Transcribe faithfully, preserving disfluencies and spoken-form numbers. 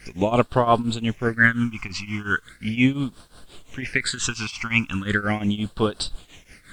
a lot of problems in your programming because you're, you prefix this as a string and later on you put